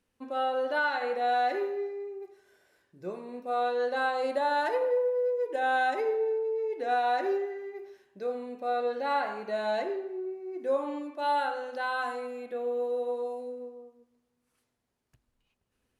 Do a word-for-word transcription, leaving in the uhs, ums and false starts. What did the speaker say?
Dumpal dai dai, dumpal dai dai, dai dai, dumpal dai dai, dumpal dai do.